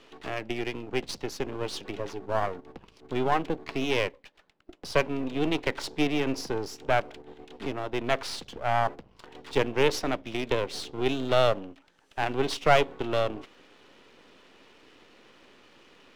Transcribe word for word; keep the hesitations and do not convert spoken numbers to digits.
uh, during which this university has evolved. We want to create certain unique experiences that, you know, the next uh, generation of leaders will learn and will strive to learn